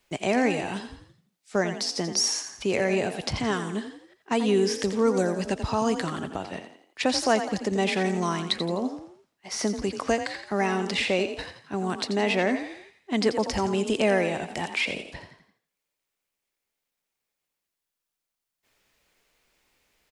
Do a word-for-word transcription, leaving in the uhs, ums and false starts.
The area, for instance, the area of a town, I use the ruler with a polygon above it. Just like with the measuring line tool, I simply click around the shape I want to measure, and it will tell me the area of that shape.